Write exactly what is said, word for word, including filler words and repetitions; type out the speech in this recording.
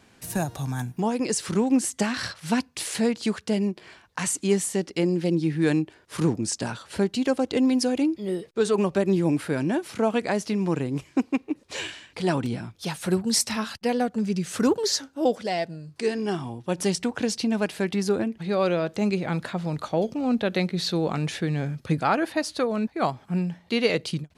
Vorpommern. Morgen ist Frugensdach. Was fällt juch denn als erstes in, wenn je hören Frugensdach? Fällt die doch was in, mein Säuding? Nö. Bist auch noch bei den Jungen für, ne? Frorig als den Murring. Claudia. Ja, Frugensdach, da lauten wir die Frugens hochleben. Genau. Was sagst du, Christina, was fällt dir so in? Ja, da denke ich an Kaffee und Kauken und da denke ich so an schöne Brigadefeste und ja, an D D R-Tine.